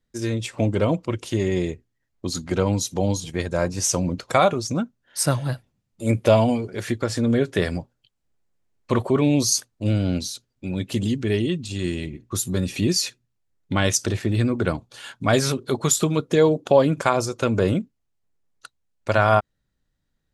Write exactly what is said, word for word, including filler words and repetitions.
gente com grão, porque os grãos bons de verdade são muito caros, né? São, é. Então eu fico assim no meio termo. Procuro uns, uns, um equilíbrio aí de custo-benefício, mas preferir no grão. Mas eu eu costumo ter o pó em casa também,